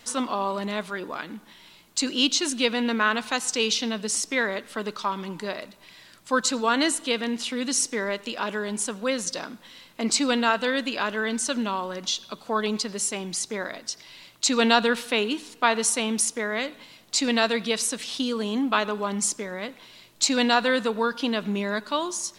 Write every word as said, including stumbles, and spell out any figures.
them all and everyone. To each is given the manifestation of the Spirit for the common good. For to one is given through the Spirit the utterance of wisdom, and to another the utterance of knowledge according to the same Spirit. To another faith by the same Spirit, to another gifts of healing by the one Spirit, to another the working of miracles,